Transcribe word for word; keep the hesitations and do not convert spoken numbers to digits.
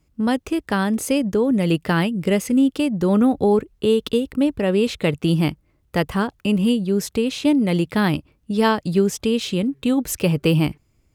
मध्य कान से दो नलिकाएँ ग्रसनी के दोनों ओर एक एक में प्रवेश करती हैं तथा इन्हें यूस्टेशियन नलिकाएँ या यूस्टेशियन ट्यूब्स कहते हैं।